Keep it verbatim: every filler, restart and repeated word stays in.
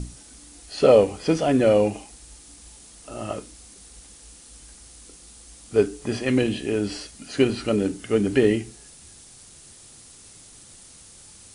So, since I know uh, that this image is as good as it's going to, going to be,